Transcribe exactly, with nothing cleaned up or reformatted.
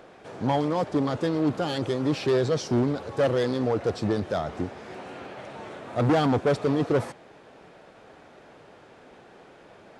ma un'ottima tenuta anche in discesa su terreni molto accidentati. Abbiamo questo microfono